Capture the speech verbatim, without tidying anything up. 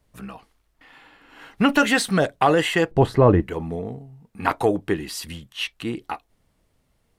No takže jsme Aleše poslali domů, nakoupili svíčky a